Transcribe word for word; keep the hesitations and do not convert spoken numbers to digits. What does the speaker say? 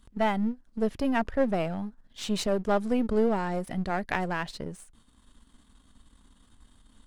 Then, lifting up her veil, she showed lovely blue eyes and dark eyelashes.